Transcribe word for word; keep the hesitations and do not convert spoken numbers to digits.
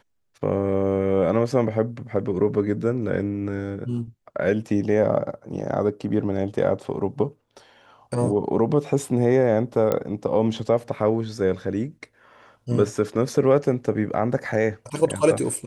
فانا مثلا بحب بحب اوروبا جدا، لان مم. عيلتي ليا يعني عدد كبير من عيلتي قاعد في اوروبا. اه. واوروبا تحس ان هي يعني انت انت اه مش هتعرف تحوش زي الخليج، مم. بس في نفس الوقت انت بيبقى عندك حياة. هتاخد يعني انت كواليتي اوف